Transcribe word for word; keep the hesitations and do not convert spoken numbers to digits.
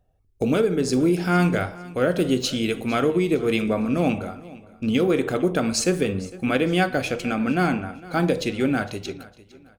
Omwebembezi w'ihanga orategekiire kumara obwire buringwa munonga ni Yoweri Kaguta Museveni kumara emyaka ashatu na munaana kandi akiriyo nategeka.